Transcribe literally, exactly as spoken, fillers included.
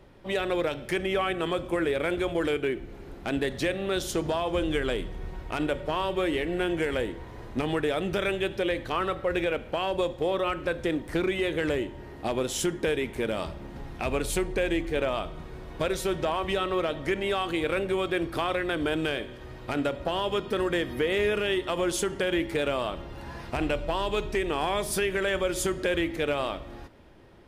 ஒரு அக்னியாய் நமக்குள் இறங்கும் பொழுது அந்த ஜென்ம சுபாவங்களை, அந்த பாவ எண்ணங்களை, நம்முடைய அந்தரங்கத்திலே காணப்படுகிற பாவ போராட்டத்தின் கிரியைகளை அவர் சுட்டரிக்கிறார். அவர் சுட்டரிக்கிறார். பரிசுத்த ஆவியானவர் அக்னியாக இறங்குவதன் காரணம் என்ன? அந்த பாவத்தினுடைய வேரை அவர் சுட்டரிக்கிறார். அந்த பாவத்தின் ஆசைகளை அவர் சுட்டரிக்கிறார்.